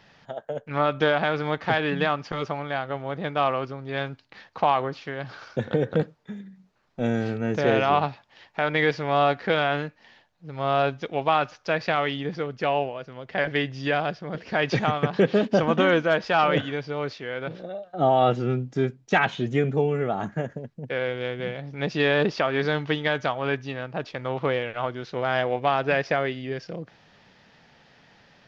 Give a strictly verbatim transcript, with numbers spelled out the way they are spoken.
啊，对，还有什么开着一辆车从两个摩天大楼中间跨过去？嗯，那对，确实。然后还有那个什么柯南，什么我爸在夏威夷的时候教我什么开飞机啊，什么开枪啊，什么都是在夏威夷的时候学的。哦，是这驾驶精通是吧？对对对，那些小学生不应该掌握的技能，他全都会。然后就说，哎，我爸在夏威夷的时候